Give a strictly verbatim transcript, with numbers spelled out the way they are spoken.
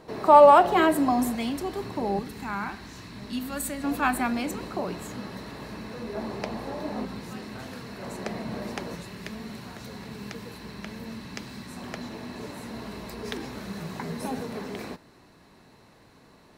Coloquem as mãos dentro do couro, tá? E vocês vão fazer a mesma coisa.